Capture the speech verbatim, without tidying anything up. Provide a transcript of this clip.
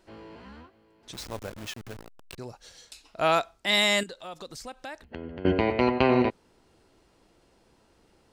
Just love that mission bit. Killer. Uh, and I've got the slap back.